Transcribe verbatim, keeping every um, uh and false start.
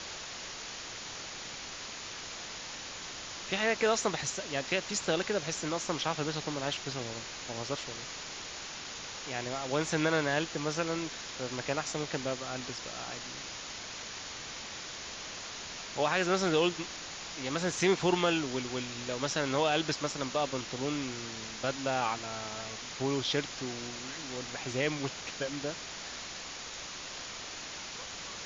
في حاجه كده اصلا بحس، يعني في في استغلال كده، بحس ان اصلا مش عارف البسها طول ما انا عايش في بيتها والله. ما بهزرش والله. يعني وانس ان انا نقلت مثلا في مكان احسن، ممكن بقى, بقى البس بقى عادي. هو حاجه زي مثلا زي قلت، يعني مثلا سيمي فورمال وال... وال... لو مثلا ان هو البس مثلا بقى بنطلون بدله على بولو شيرت و... والحزام والكلام ده.